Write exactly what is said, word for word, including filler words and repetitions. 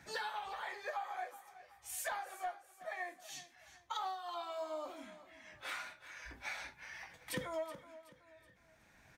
No, I lost! Son of a bitch! Oh! Two